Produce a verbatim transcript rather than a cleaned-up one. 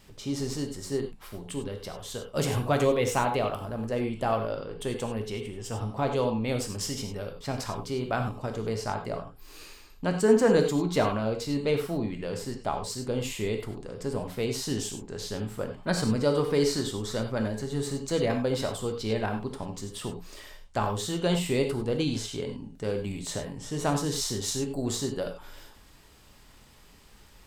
其实是只是辅助的角色，而且很快就会被杀掉了。他们在遇到了最终的结局的时候，很快就没有什么事情的，像草芥一般，很快就被杀掉了。那真正的主角呢，其实被赋予的是导师跟学徒的这种非世俗的身份。那什么叫做非世俗身份呢？这就是这两本小说截然不同之处。导师跟学徒的历险的旅程，事实上是史诗故事的